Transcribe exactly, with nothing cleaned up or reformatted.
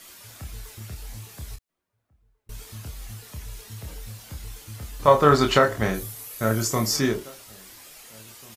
Thought there was a checkmate. I just don't see it.